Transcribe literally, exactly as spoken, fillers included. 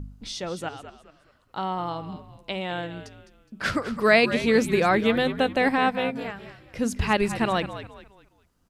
shows up. Um, and G- Greg hears the argument that they're having, because Patty's kind of like